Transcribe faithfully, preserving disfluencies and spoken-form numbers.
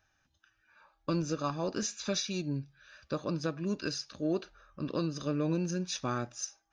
Unsere Haut ist verschieden, doch unser Blut ist rot und unsere Lungen sind schwarz.